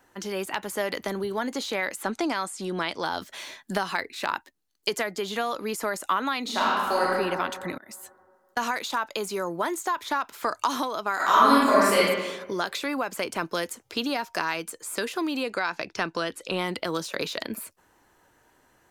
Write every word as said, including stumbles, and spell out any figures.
On today's episode, then we wanted to share something else you might love, The Heart Shop. It's our digital resource online shop for creative entrepreneurs. The Heart Shop is your one-stop shop for all of our online courses, luxury website templates, P D F guides, social media graphic templates, and illustrations.